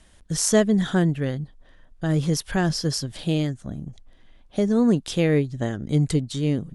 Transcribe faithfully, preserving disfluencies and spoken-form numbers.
The seven hundred, by his process of handling, had only carried them into June.